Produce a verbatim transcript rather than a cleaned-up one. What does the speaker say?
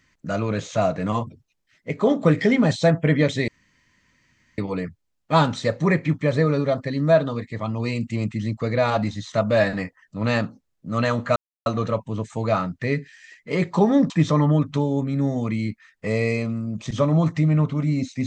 da loro estate, no? E comunque il clima è sempre piacevole, anzi è pure più piacevole durante l'inverno perché fanno venti venticinque gradi, si sta bene, non è, non è un caldo troppo soffocante e comunque sono molto minori, ehm, ci sono molti meno turisti,